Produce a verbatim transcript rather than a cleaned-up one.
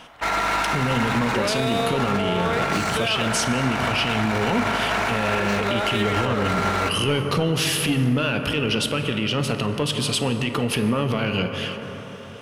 On a une augmentation des cas dans les, les prochaines semaines, les prochains mois, euh, et qu'il y aura un reconfinement après. Là, j'espère que les gens ne s'attendent pas à ce que ce soit un déconfinement vers